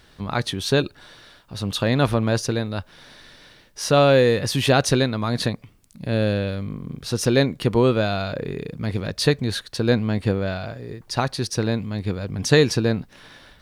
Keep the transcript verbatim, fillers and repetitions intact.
som aktiv selv, og som træner for en masse talenter, så øh, jeg synes jeg, at talent er mange ting. Øh, så talent kan både være, øh, man kan være et teknisk talent, man kan være et taktisk talent, man kan være et mentalt talent.